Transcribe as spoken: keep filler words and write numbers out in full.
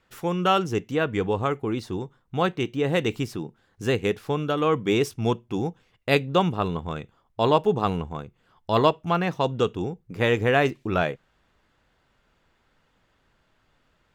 হেডফোনডাল যেতিয়া ব্যৱহাৰ কৰিছোঁ মই তেতিয়াহে দেখিছোঁ যে হেডফোনডালৰ বেছ মোডটো একদম ভাল নহয়, অলপো ভাল নহয়, অলপমানে শব্দটো ঘেৰঘেৰাই ওলায়